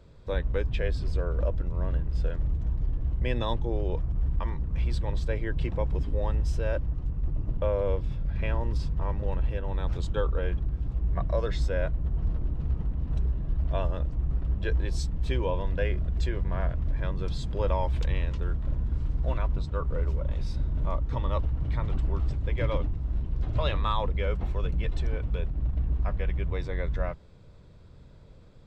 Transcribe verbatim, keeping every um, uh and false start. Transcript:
Like, both chases are up and running. So me and the uncle, I'm, he's going to stay here, keep up with one set of hounds. I'm going to head on out this dirt road. My other set, uh, it's two of them. They, two of my hounds have split off, and they're on out this dirt road a ways, uh, coming up kind of towards it. They got a, probably a mile to go before they get to it, but I've got a good ways I got to drive.